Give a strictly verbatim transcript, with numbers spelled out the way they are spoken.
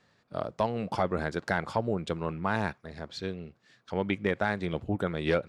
ต้องคอยบริหารจัดการข้อมูลจำนวนมากนะครับซึ่งคำว่า Big Data จริงๆเราพูดกันมาเยอะ